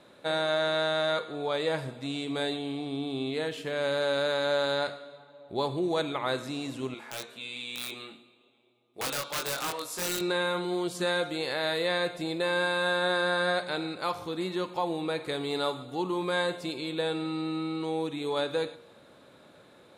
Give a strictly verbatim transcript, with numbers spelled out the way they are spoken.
ويهدي من يشاء وهو العزيز الحكيم. ولقد أرسلنا موسى بآياتنا أن أخرج قومك من الظلمات إلى النور وذكر